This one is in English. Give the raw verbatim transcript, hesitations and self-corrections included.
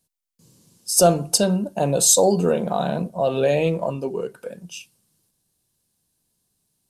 Some tin and a soldering iron are laying on the workbench.